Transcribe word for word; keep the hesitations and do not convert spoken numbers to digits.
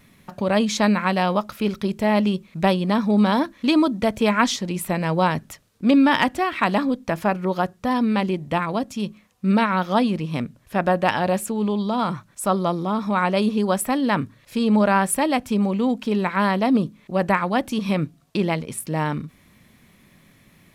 قريشا على وقف القتال بينهما لمدة عشر سنوات، مما أتاح له التفرغ التام للدعوة مع غيرهم. فبدأ رسول الله صلى الله عليه وسلم في مراسلة ملوك العالم ودعوتهم إلى الإسلام.